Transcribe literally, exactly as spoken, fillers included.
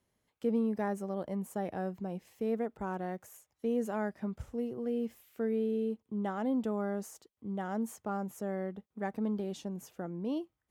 giving you guys a little insight of my favorite products. These are completely free, non-endorsed, non-sponsored recommendations from me.